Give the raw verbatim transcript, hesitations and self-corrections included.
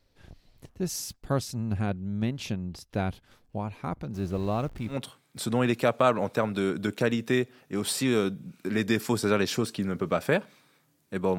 This person had mentioned that what happens is a lot of people montre ce dont il est capable en termes de, de qualité et aussi euh, les défauts, c'est-à-dire les choses qu'il ne peut pas faire. Et bon,